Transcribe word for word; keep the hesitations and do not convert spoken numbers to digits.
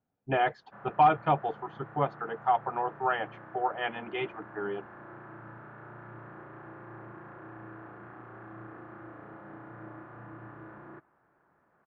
Next, the five couples were sequestered at Copper North Ranch for an engagement period.